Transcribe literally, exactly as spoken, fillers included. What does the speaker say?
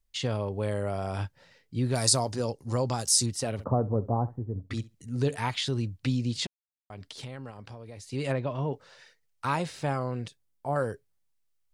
show where uh, you guys all built robot suits out of cardboard boxes and beat actually beat each other on camera on Public Access T V. And I go, oh, I found art